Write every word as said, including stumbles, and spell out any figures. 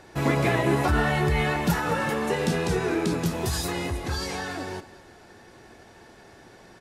We can find their power too.